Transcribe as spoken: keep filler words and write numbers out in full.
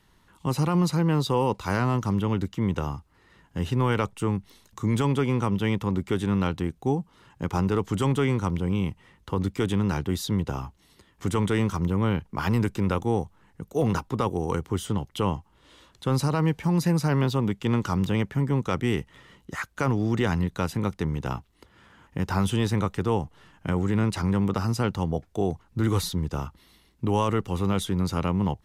어, 사람은 살면서 다양한 감정을 느낍니다. 희노애락 중 긍정적인 감정이 더 느껴지는 날도 있고 반대로 부정적인 감정이 더 느껴지는 날도 있습니다. 부정적인 감정을 많이 느낀다고 꼭 나쁘다고 볼 수는 없죠. 전 사람이 평생 살면서 느끼는 감정의 평균값이 약간 우울이 아닐까 생각됩니다. 단순히 생각해도 우리는 작년보다 한 살 더 먹고 늙었습니다. 노화를 벗어날 수 있는 사람은 없,